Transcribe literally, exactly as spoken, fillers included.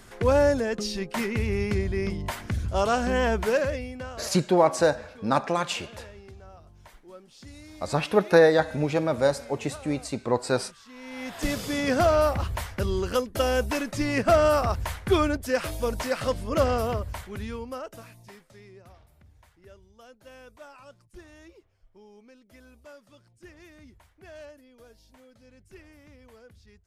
ولا تشكيلي راها باينة. Situace natlačit. A za čtvrté, jak můžeme vést očišťující proces.